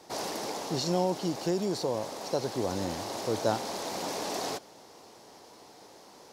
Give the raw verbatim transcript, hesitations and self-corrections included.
石の大きい渓流層をした時はね、こういった